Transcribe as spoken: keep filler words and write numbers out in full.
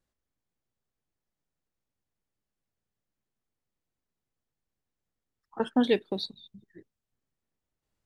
Franchement, je l'ai pris au sens.